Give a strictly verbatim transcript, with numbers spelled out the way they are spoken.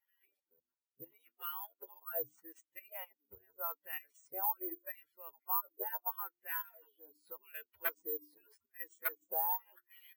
Les membres ont assisté à une présentation les informant davantage sur le processus nécessaire